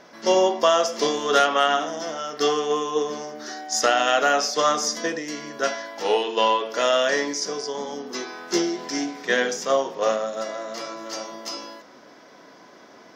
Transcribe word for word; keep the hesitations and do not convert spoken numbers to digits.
Oh pastor amado, sara suas feridas, coloca em seus ombros e te quer salvar.